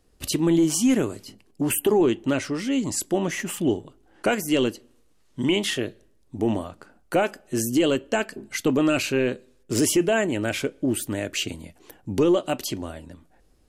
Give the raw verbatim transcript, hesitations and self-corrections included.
оптимализировать, устроить нашу жизнь с помощью слова. Как сделать меньше бумаг? Как сделать так, чтобы наше заседание, наше устное общение было оптимальным?